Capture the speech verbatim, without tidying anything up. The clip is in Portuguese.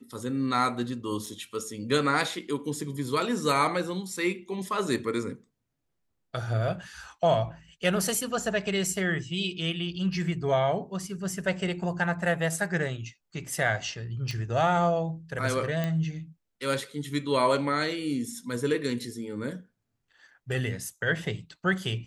fazer nada de doce. Tipo assim, ganache eu consigo visualizar, mas eu não sei como fazer, por exemplo. Aham. Ó, eu não sei se você vai querer servir ele individual ou se você vai querer colocar na travessa grande. O que que você acha? Individual, Ah, travessa eu, grande? eu acho que individual é mais, mais elegantezinho, né? Beleza, perfeito. Por quê?